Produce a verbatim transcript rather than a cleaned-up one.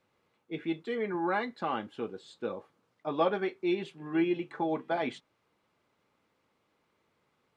If you're doing ragtime sort of stuff, a lot of it is really chord based.